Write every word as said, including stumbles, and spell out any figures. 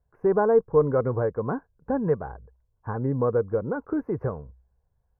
सेवालाई फोन गर्नुभएकोमा धन्यवाद। हामी मद्दत गर्न खुसी छौँ।